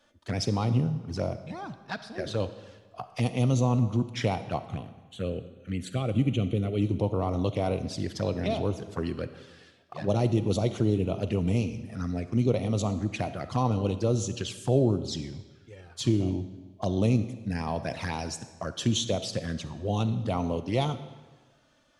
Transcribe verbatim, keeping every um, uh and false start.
can I say mine here? Is that? Yeah, absolutely. Yeah, so uh, amazon group chat dot com. So, I mean, Scott, if you could jump in, that way you can poke around and look at it and see if Telegram yeah. is worth it for you. But yeah. what I did was I created a, a domain, and I'm like, let me go to amazon group chat dot com, and what it does is it just forwards you yeah. to a link now that has our two steps to enter. One, download the app.